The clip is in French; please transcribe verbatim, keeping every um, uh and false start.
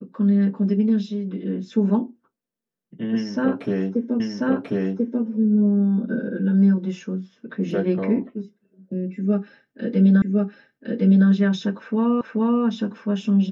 qu'on est- qu'on déménageait euh, souvent. Hmm, Ça, ok, c'était pas, ça, ok, c'était pas vraiment euh, la meilleure des choses que j'ai vécues. d'accord. Puisque, euh, tu vois, euh, déménager, tu vois, euh, déménager à chaque fois, fois, à chaque fois changer